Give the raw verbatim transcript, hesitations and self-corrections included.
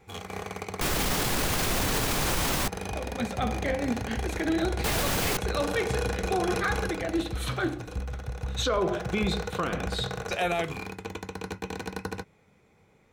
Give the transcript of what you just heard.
Oh, mess up again. It's going to be okay. I'll fix it. I'll fix it. Oh, what happened again? So, these friends. And I'm...